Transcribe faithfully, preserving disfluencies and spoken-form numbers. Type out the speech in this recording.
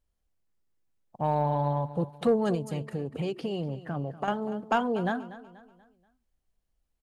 어, 보통은 이제 그 베이킹이니까 뭐 빵, 빵이나